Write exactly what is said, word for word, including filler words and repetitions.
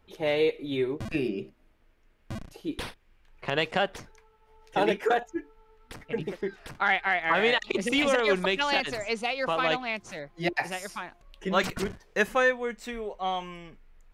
K U T. T. Can I cut? Can I cut? Alright, alright, alright. I mean, I can see where it would make sense. Answer? Is that your final like, answer? Yes. Is that your final? Like, if I were to, um...